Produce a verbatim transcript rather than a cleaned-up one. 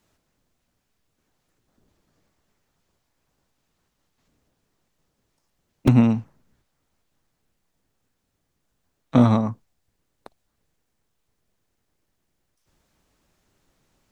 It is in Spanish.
Ujú. Ajá.